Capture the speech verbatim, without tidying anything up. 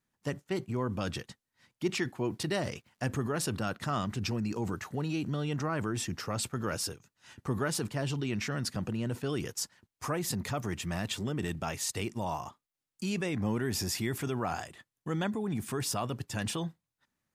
that fit your budget. Get your quote today at Progressive dot com to join the over twenty-eight million drivers who trust Progressive. Progressive Casualty Insurance Company and Affiliates. Price and coverage match limited by state law. eBay Motors is here for the ride. Remember when you first saw the potential?